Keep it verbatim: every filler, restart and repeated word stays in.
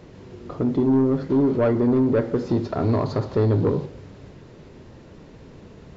Continuously widening deficits are not sustainable.